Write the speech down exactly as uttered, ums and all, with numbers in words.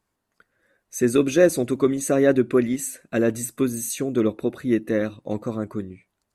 Ces objets sont au commissariat de police à la disposition de leur propriétaire, encore inconnu.